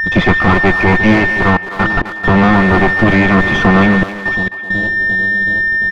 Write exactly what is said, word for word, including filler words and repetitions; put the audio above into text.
Ci si accorge che dietro a questo mondo del turismo ci sono